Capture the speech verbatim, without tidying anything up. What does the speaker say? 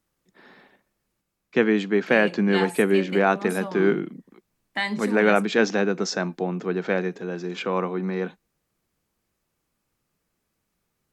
kevésbé feltűnő, vagy kevésbé átélhető, vagy legalábbis ez lehetett a szempont, vagy a feltételezés arra, hogy miért.